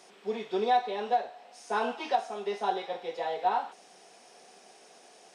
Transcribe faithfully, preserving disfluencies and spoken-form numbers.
पूरी दुनिया के अंदर शांति का संदेशा लेकर के जाएगा।